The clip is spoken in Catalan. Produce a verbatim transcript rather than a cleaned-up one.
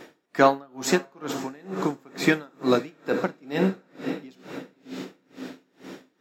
que el negociat corresponent confecciona l'edicte pertinent i es